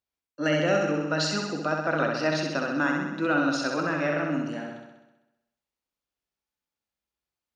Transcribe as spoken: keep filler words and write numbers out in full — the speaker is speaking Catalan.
L'aeròdrom va ser ocupat per l'exèrcit alemany durant la Segona Guerra Mundial.